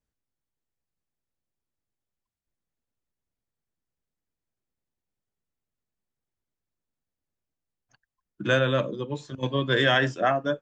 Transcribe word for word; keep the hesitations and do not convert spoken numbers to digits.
لا لا لا، ده بص الموضوع ده ايه، عايز قعده.